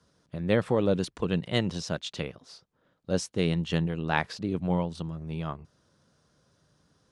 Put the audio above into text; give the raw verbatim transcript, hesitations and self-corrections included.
And therefore let us put an end to such tales, lest they engender laxity of morals among the young.